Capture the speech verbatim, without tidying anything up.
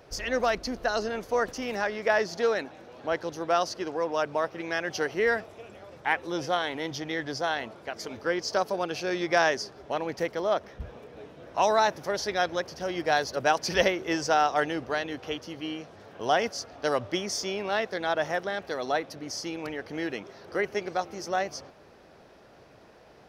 It's Interbike two thousand fourteen. How you guys doing? Michael Drabowski, the Worldwide Marketing Manager here at Lezyne Engineered Design. Got some great stuff I want to show you guys. Why don't we take a look? All right, the first thing I'd like to tell you guys about today is uh, our new brand new K T V lights. They're a be seen light. They're not a headlamp. They're a light to be seen when you're commuting. Great thing about these lights,